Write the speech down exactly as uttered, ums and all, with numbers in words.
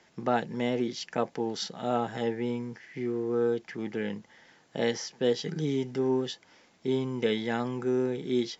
but married couples are having fewer children especially those in the younger age